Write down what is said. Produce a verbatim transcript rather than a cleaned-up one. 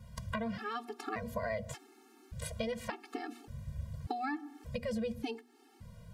I don't have the time for it. It's ineffective. Or because we think